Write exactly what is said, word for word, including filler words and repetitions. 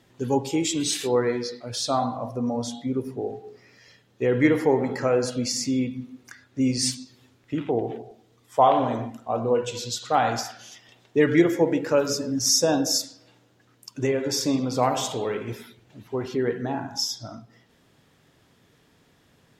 The vocation stories are some of the most beautiful. They are beautiful because we see these people following our Lord Jesus Christ. They're beautiful because, in a sense, they are the same as our story if, if we're here at Mass. Uh,